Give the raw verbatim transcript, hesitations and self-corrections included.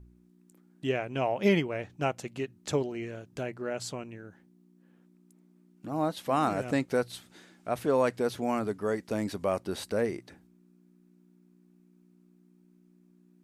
Yeah, no. Anyway, not to get totally uh, digress on your. No, that's fine. Yeah. I think that's. I feel like that's one of the great things about this state.